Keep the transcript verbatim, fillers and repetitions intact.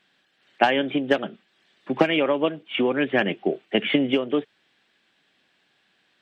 나연 팀장은 북한에 여러 번 지원을 제안했고 백신 지원도